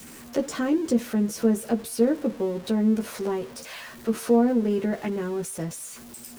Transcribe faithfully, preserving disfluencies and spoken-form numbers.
The time difference was observable during the flight before later analysis.